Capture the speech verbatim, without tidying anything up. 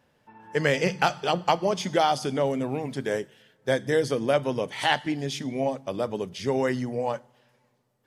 Amen. I, I want you guys to know in the room today that there's a level of happiness you want, a level of joy you want.